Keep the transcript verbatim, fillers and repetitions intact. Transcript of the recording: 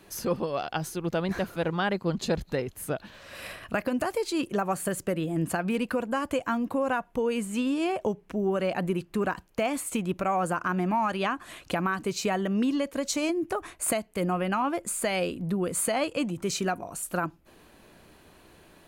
Posso assolutamente affermare con certezza. Raccontateci la vostra esperienza. Vi ricordate ancora poesie oppure addirittura testi di prosa a memoria? Chiamateci al mille trecento sette nove nove sei due sei e diteci la vostra.